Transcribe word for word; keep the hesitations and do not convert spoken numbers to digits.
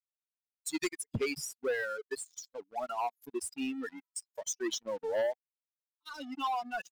Do you think it's a case where this is just a one-off for this team, or do you think it's frustration overall? Uh, you know, I'm not